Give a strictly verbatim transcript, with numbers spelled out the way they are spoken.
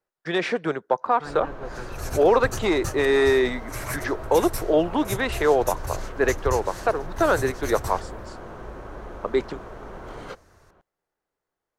güneşe dönüp bakarsa oradaki e, gücü alıp olduğu gibi şeye odaklar, direktöre odaklar ve muhtemelen direktörü yakarsınız. Belki